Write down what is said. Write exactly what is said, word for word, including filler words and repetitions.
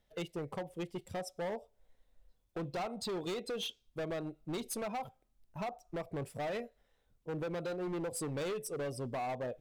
echt den Kopf richtig krass braucht. Und dann theoretisch, wenn man nichts mehr hat, hat, macht man frei. Und wenn man dann irgendwie noch so Mails oder so bearbeiten